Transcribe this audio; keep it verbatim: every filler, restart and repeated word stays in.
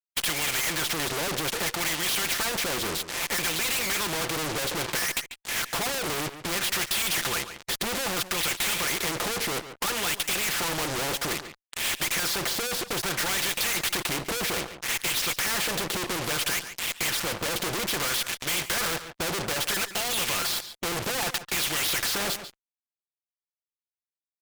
to one of the industry's largest equity research franchises and a leading middle-market investment bank. Quietly yet strategically, Stifel has built a company and culture unlike any firm on Wall Street. Because success is the drive it takes to keep pushing. It's the passion to keep investing. It's the best of each of us made better by the best in all of us. And that is where success